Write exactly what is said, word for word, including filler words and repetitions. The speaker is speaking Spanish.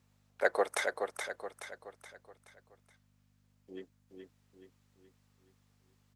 Está corta, está corta, está corta, está corta, está corta, está corta. Sí, sí, sí, sí, sí.